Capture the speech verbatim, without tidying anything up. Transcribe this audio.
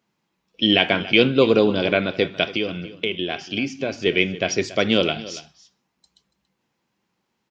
La canción logró una gran aceptación en las listas de ventas españolas.